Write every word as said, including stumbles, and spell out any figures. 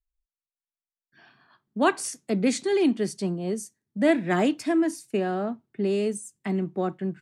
What's additionally interesting is the right hemisphere plays an important